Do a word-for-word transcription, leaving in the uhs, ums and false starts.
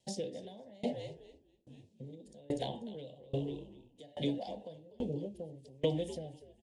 sự cho nó đấy rồi tắm rồi giặt dù áo quần cũng rất là luôn biết sao